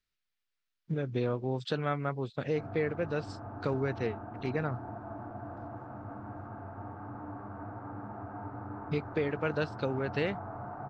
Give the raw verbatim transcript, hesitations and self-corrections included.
मैं बेवकूफ, चल मैं मैं पूछता हूँ। एक पेड़ पे दस कौवे थे, ठीक है ना। एक पेड़ पर दस कौवे थे,